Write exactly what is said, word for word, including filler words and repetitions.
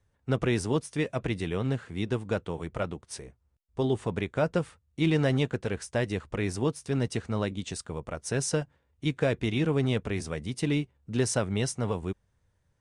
на производстве определенных видов готовой продукции, полуфабрикатов или на некоторых стадиях производственно-технологического процесса и кооперирование производителей для совместного выпуска.